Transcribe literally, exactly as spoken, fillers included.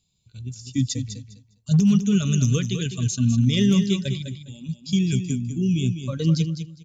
அது ஃபியூச்சர். அது மட்டும் இல்லாம இந்த வெர்டிகல் ஃபங்க்ஷன் நம்ம மேல் நோக்கியே கட்டிக்கிட்டு போவோம், கீழ் நோக்கி பூமியை குடஞ்சி